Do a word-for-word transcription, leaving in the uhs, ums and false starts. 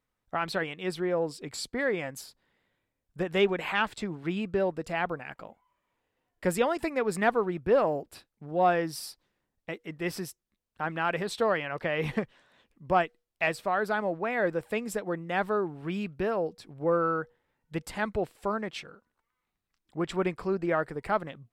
or I'm sorry, in Israel's experience, that they would have to rebuild the tabernacle. Because the only thing that was never rebuilt was, it, this is, I'm not a historian, okay? But as far as I'm aware, the things that were never rebuilt were the temple furniture, which would include the Ark of the Covenant.